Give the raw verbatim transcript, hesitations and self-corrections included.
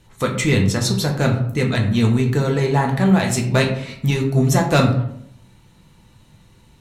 Vận chuyển gia súc gia cầm tiềm ẩn nhiều nguy cơ lây lan các loại dịch bệnh như cúm gia cầm,